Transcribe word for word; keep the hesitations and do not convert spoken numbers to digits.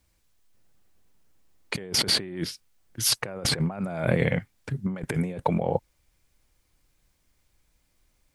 Que ese sí, es cada semana eh, me tenía como